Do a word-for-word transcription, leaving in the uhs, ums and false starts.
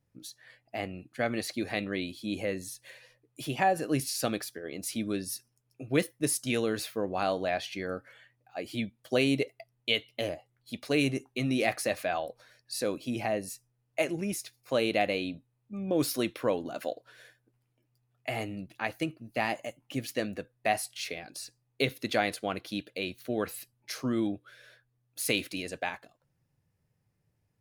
And Driving Askew Henry, he has he has at least some experience. He was with the Steelers for a while last year. Uh, he played it. Eh, he played in the X F L, so he has at least played at a mostly pro level. And I think that gives them the best chance if the Giants want to keep a fourth true safety as a backup.